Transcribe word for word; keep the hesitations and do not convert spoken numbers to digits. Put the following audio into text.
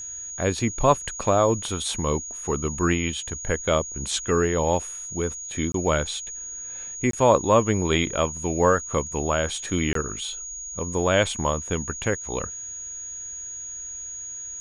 As he puffed clouds of smoke for the breeze to pick up and scurry off with to the west, he thought lovingly of the work of the last two years, of the last month in particular.